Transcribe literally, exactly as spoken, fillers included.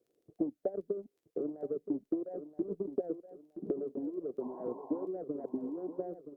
parte en las estructuras físicas de los civiles, en las escuelas, en las viviendas,